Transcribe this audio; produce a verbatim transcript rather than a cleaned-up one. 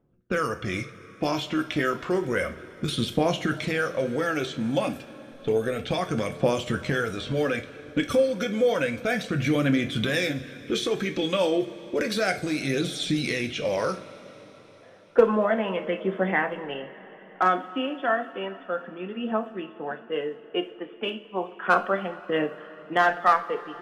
Therapy Foster Care Program. This is Foster Care Awareness Month, so we're going to talk about foster care this morning. Nicole, good morning. Thanks for joining me today. And just so people know, what exactly is C H R? Good morning, and thank you for having me. Um, C H R stands for Community Health Resources. It's the state's most comprehensive nonprofit